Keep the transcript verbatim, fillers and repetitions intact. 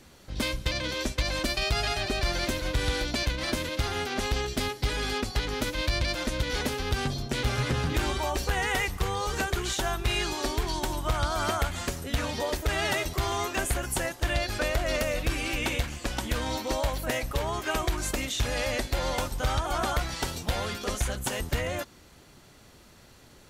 Srce te